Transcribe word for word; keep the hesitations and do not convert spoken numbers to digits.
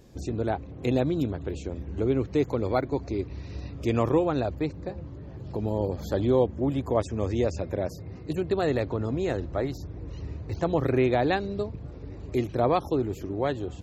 Haciéndola en la mínima expresión. Lo ven ustedes con los barcos que, que nos roban la pesca, como salió público hace unos días atrás. Es un tema de la economía del país. Estamos regalando el trabajo de los uruguayos.